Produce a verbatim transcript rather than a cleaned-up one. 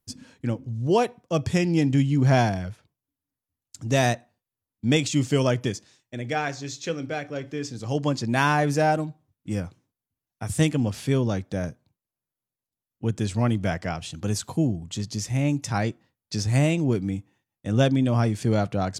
You know, what opinion do you have that makes you feel like this? And the guy's just chilling back like this. There's a whole bunch of knives at him. Yeah, I think I'm going to feel like that with this running back option. But it's cool. Just, just hang tight. Just hang with me and let me know how you feel after I explain.